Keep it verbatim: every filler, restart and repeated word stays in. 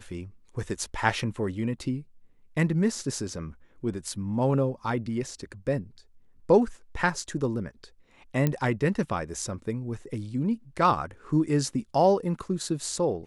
with its passion for unity, and mysticism with its mono-ideistic bent, both pass to the limit and identify the something with a unique God who is the all-inclusive soul